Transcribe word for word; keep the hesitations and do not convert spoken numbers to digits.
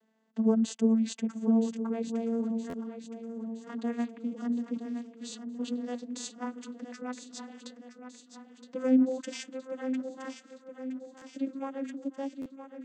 One story stood frozen to raise and directly under the sun was a leaden slab of the dragon's head. The rainwater should have remained, but it ran out of the bed.